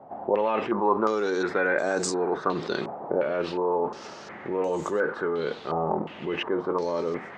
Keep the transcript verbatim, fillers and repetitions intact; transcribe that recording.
What a lot of people have noted is that it adds a little something. It adds a little, little grit to it, um, which gives it a lot of